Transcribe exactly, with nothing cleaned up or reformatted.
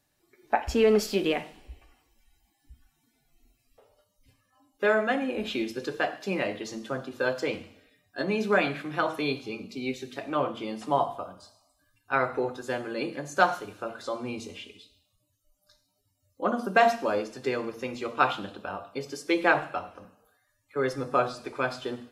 Back to you in the studio. There are many issues that affect teenagers in twenty thirteen, and these range from healthy eating to use of technology and smartphones. Our reporters Emily and Stasi focus on these issues. One of the best ways to deal with things you're passionate about is to speak out about them. Charisma poses the question,